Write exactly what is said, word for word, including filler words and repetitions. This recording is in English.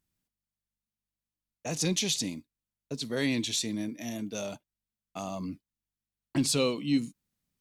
That's interesting. That's very interesting, and and, uh, um, and so you've